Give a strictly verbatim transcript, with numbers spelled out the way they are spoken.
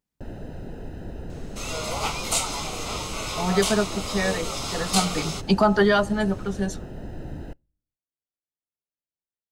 Oye, pero qué chévere, qué interesante. ¿Y cuánto llevas en ese proceso?